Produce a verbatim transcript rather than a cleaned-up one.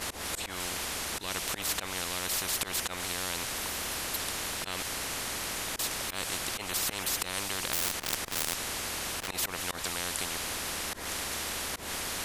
few, a lot of priests come here, a lot of sisters come here, and um, uh, in the same standard as any sort of North American